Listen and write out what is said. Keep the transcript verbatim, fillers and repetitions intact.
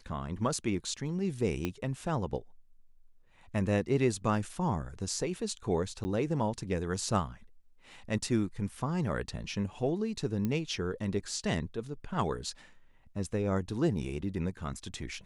kind must be extremely vague and fallible, and that it is by far the safest course to lay them altogether aside, and to confine our attention wholly to the nature and extent of the powers as they are delineated in the Constitution.